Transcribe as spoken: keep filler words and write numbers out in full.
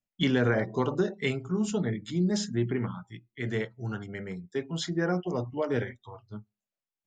Il record è incluso nel Guinness dei primati ed è unanimemente considerato l'attuale record.